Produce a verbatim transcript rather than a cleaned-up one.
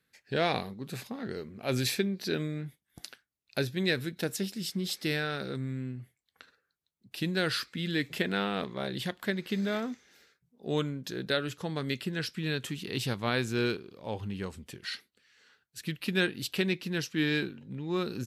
Ja, gute Frage. Also ich finde, ähm, also ich bin ja wirklich tatsächlich nicht der ähm, Kinderspiele-Kenner, weil ich habe keine Kinder und äh, dadurch kommen bei mir Kinderspiele natürlich ehrlicherweise auch nicht auf den Tisch. Es gibt Kinder, ich kenne Kinderspiele nur